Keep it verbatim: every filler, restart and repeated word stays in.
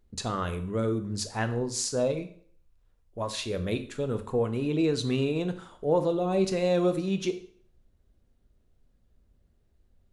Time Rome's annals say. Was she a matron of Cornelia's mien, or the light air of Egypt?